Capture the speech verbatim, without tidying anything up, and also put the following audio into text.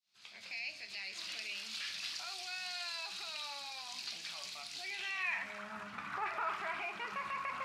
Okay, so Daddy's putting. Oh, whoa! Look at that! Yeah. Right?